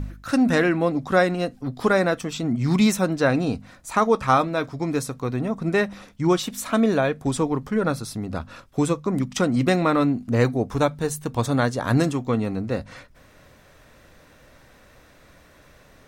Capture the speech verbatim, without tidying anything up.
큰 배를 몬 우크라이나, 우크라이나 출신 유리 선장이 사고 다음 날 구금됐었거든요. 근데 유월 십삼일 날 보석으로 풀려났었습니다. 보석금 육천이백만 원 내고 부다페스트 벗어나지 않는 조건이었는데